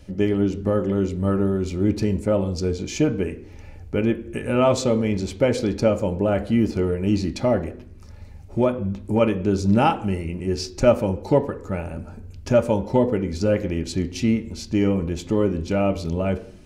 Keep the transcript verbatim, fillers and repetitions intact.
dealers, burglars, murderers, routine felons, as it should be. But it, it also means especially tough on black youth who are an easy target. What, what it does not mean is tough on corporate crime, tough on corporate executives who cheat and steal and destroy the jobs and life